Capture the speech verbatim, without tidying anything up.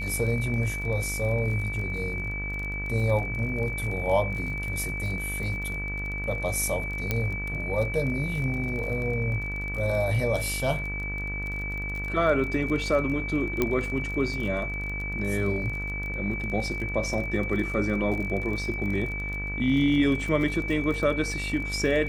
Essa além de musculação e videogame, tem algum outro hobby que você tem feito para passar o tempo ou até mesmo um, para relaxar? Cara, eu tenho gostado muito, eu gosto muito de cozinhar, né? Eu, é muito bom sempre passar um tempo ali fazendo algo bom para você comer. E ultimamente eu tenho gostado de assistir séries